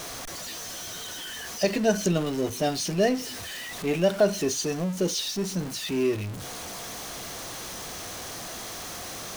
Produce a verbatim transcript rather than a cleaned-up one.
Akken ad tlemdeḍ tameslayt, ilaq ad tissineḍ tasefsit n tefyirin.